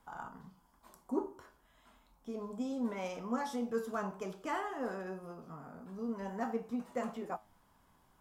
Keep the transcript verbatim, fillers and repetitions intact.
euh, coupe, qui me dit « mais moi j'ai besoin de quelqu'un, euh, vous n'avez plus de teinture ».